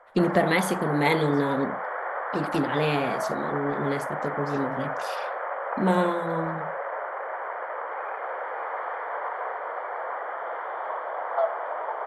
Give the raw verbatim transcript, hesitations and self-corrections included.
Quindi per me, secondo me, non, il finale, insomma, non, non è stato così male. Ma